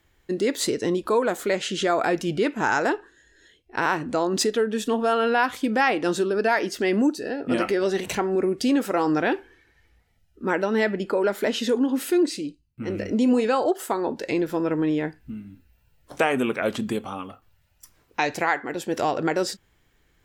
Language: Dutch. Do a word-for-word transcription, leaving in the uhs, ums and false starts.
een dip zit en die colaflesjes jou uit die dip halen, ja, dan zit er dus nog wel een laagje bij. Dan zullen we daar iets mee moeten. Want ja. ik wil wel zeggen, ik ga mijn routine veranderen. Maar dan hebben die colaflesjes ook nog een functie. Hmm. En die moet je wel opvangen op de een of andere manier. Hmm. Tijdelijk uit je dip halen. Uiteraard, maar dat is met alle. Maar dat is